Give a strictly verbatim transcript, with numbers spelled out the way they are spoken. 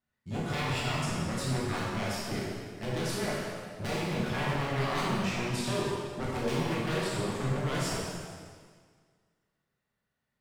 You call shots and what's in your podcast too. And guess what? Now you can call on your auto insurance too with the low repair store from Progressive.